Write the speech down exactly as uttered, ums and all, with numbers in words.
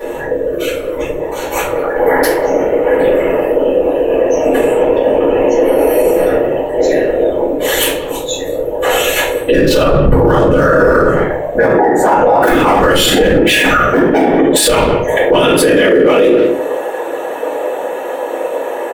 It's a brother. Copper snitch. So, well, that's it, everybody.